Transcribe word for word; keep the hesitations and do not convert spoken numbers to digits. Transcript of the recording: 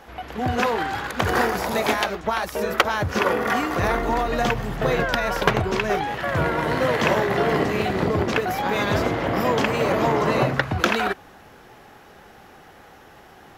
Who knows? You coolest nigga I done watched since Patro. The alcohol levels way past the legal limit. A little gold, a little lean, a little bit of Spanish. Hold here, hold there.